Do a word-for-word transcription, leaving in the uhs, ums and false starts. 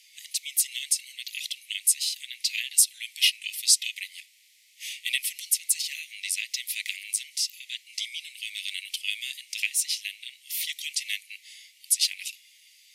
entmied sie neunzehnhundertachtundneunzig einen Teil des olympischen Dorfes Dobryня. In den fünfundzwanzig Jahren, die seitdem vergangen sind, arbeiten die Minenräumerinnen und Räumer in dreißig Ländern auf vier Kontinenten und sichern nach